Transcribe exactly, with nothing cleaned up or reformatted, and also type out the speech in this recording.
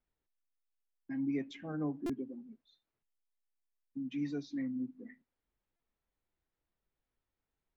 and the eternal good of others. In Jesus' name we pray.